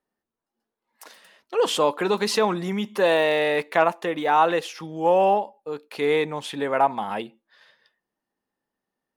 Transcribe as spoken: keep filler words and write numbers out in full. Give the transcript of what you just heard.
Non lo so, credo che sia un limite caratteriale suo, uhm, che non si leverà mai.